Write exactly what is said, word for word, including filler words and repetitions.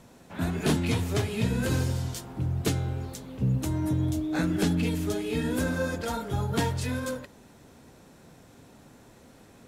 I'm looking for you. I'm looking for you. Don't know where to.